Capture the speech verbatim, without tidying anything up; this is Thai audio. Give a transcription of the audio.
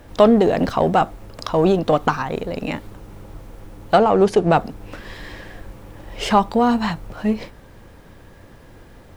ต้นเดือนเขาแบบเขายิงตัวตายอะไรเงี้ยแล้วเรารู้สึกแบบช็อกว่าแบบเฮ้ย